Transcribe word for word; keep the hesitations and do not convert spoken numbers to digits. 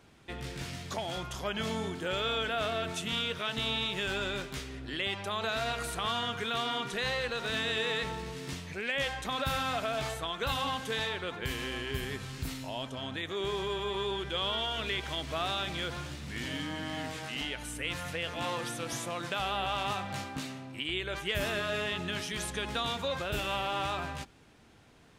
Contre nous de la tyrannie, l'étendard sanglant élevé, l'étendard sanglant élevé. Entendez-vous dans les campagnes mugir ces féroces soldats? Ils viennent jusque dans vos bras.